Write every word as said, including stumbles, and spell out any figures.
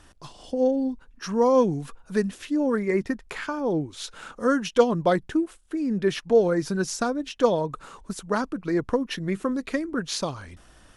A whole drove of infuriated cows, urged on by two fiendish boys and a savage dog, was rapidly approaching me from the Cambridge side.